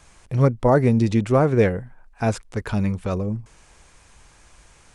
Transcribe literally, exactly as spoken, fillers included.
"And what bargain did you drive there?" asked the cunning fellow.